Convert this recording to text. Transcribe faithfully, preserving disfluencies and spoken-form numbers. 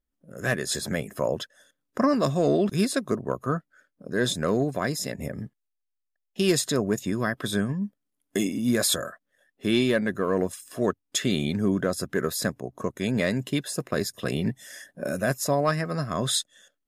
That is his main fault, but on the whole he's a good worker. There's no vice in him." "He is still with you, I presume?" "Yes, sir. He and a girl of fourteen who does a bit of simple cooking and keeps the place clean. That's all I have in the house.